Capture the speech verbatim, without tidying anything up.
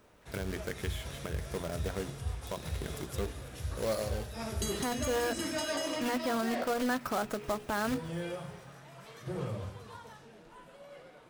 Rendítek és, és megyek tovább, de hogy vannak ilyen cuccok. Wow. Hát nekem amikor meghalt a papám,